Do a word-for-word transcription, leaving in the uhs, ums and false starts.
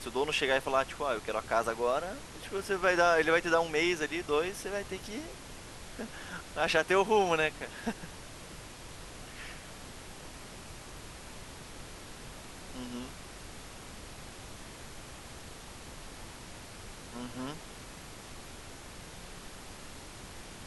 Se o dono chegar e falar, tipo, ah, eu quero a casa agora, tipo, você vai dar, ele vai te dar um mês ali, dois, você vai ter que achar teu rumo, né, cara? Uhum. Uhum.